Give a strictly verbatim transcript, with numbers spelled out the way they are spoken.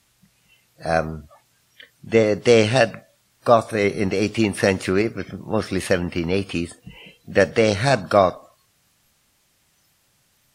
Um, they, they had got, a, in the eighteenth century, it was mostly seventeen eighties, that they had got